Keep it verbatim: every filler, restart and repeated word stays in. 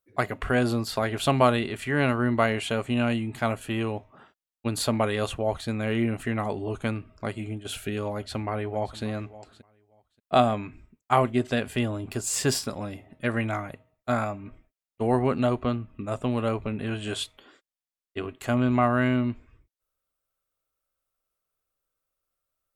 like a presence. Like if somebody, if you're in a room by yourself, you know, you can kind of feel when somebody else walks in there, even if you're not looking, like you can just feel like somebody walks somebody in. Walks in. Um, I would get that feeling consistently every night. Um, door wouldn't open, nothing would open. It was just, it would come in my room.